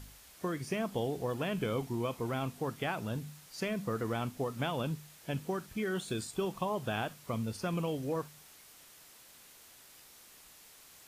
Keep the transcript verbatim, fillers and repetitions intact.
For example, Orlando grew up around Fort Gatlin, Sanford around Fort Mellon, and Fort Pierce is still called that from the Seminole War.